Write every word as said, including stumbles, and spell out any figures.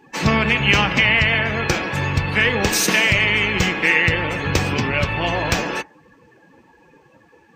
Put in your hair, they will stay here forever.